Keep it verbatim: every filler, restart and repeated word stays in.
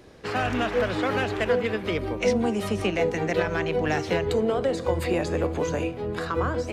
Son las personas que no tienen tiempo. Es muy difícil entender la manipulación. Tú no desconfías del Opus Dei, jamás.